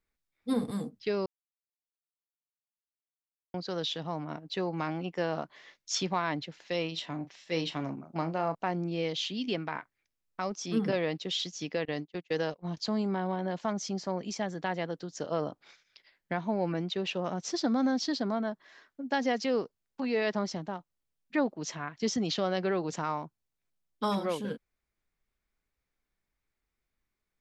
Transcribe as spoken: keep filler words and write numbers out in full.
嗯嗯就工作的时候嘛，就忙一个企划案，就非常非常的忙，忙到半夜十一点吧。好几个嗯人，就十几个人，就觉得哇，终于忙完了，放轻松了，一下子大家都肚子饿了。然后我们就说啊，吃什么呢？吃什么呢？大家就不约而同想到肉骨茶，就是你说的那个肉骨茶哦，猪肉的。哦是